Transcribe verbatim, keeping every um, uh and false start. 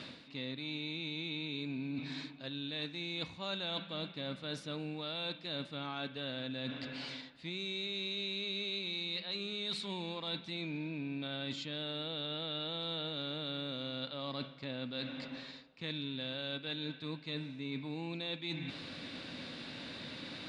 كريم الذي خلقك فسواك فعدلك في أي صورة ما شاء ركبك كلا بل تكذبون بالدين